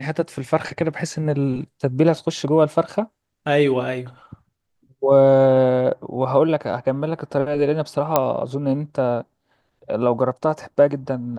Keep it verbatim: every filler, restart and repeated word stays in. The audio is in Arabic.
حتت في الفرخة كده بحيث ان التتبيلة تخش جوه الفرخة. ايوه ايوه. و... وهقول لك هكمل لك الطريقة دي، لان بصراحة اظن ان انت لو جربتها تحبها جدا.